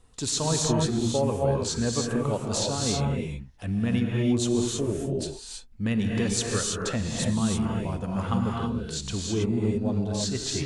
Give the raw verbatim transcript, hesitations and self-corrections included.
Disciples and followers never forgot the saying, and many wars were fought, many desperate attempts made by the Mohammedans to win and won the city.